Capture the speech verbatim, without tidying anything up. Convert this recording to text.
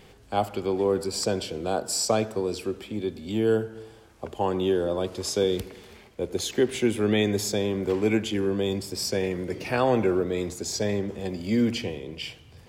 after the Lord's ascension. That cycle is repeated year upon year. I like to say that the scriptures remain the same, the liturgy remains the same, the calendar remains the same, and you change.